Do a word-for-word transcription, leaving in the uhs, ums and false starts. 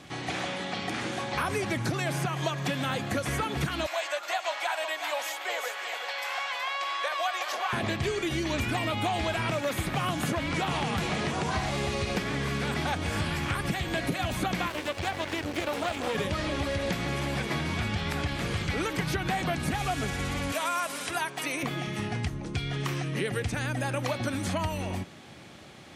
I need to clear something up tonight, because some kind of way the devil got it in your spirit that what he tried to do to you is going to go without a response from God. I came to tell somebody the devil didn't get away with it. Look at your neighbor, tell him, God blocked it every time that a weapon formed.